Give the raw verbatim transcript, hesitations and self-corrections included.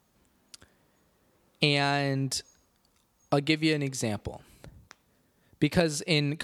And I'll give you an example. Because in